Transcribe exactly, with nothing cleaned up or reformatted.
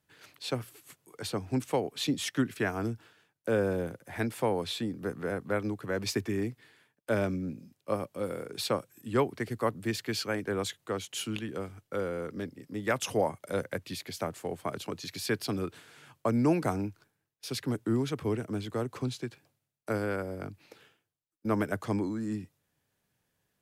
så f- altså, hun får sin skyld fjernet. Uh, han får sin, hvad, hvad, hvad der nu kan være, hvis det er det, ikke? Um, og, uh, så jo, det kan godt viskes rent, eller også gøres tydeligere, uh, men, men jeg tror, uh, at de skal starte forfra. Jeg tror, at de skal sætte sig ned. Og nogle gange, så skal man øve sig på det, og man skal gøre det kunstigt. Uh, når man er kommet ud i